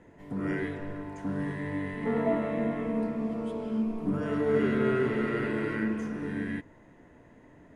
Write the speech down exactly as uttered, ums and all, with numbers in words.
Great dreams, great dreams.